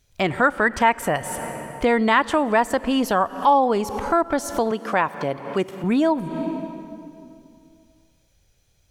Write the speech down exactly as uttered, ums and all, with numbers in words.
In Hereford, Texas, their natural recipes are always purposefully crafted with real